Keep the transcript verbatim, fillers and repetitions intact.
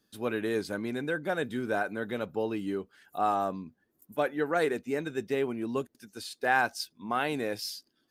what it is. I mean, and they're going to do that and they're going to bully you. Um, but you're right. At the end of the day, when you looked at the stats minus